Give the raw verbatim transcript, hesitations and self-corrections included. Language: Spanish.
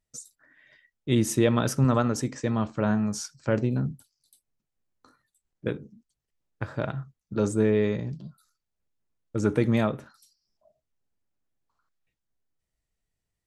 Y se llama, es una banda así que se llama Franz Ferdinand. De- ajá, los de, los de Take Me Out.